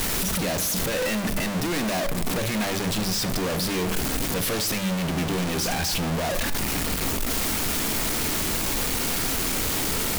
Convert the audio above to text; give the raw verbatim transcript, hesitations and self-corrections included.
Yes, but in, in doing that, recognizing Jesus simply loves you, the first thing you need to be doing is asking what?